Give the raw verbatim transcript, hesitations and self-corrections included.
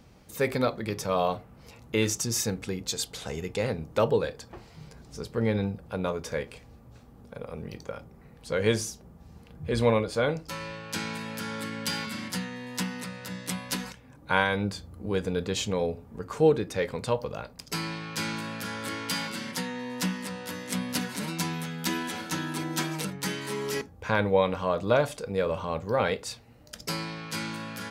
thicken up the guitar is to simply just play it again, double it. So let's bring in another take and unmute that. So here's, here's one on its own. And with an additional recorded take on top of that. Pan one hard left and the other hard right.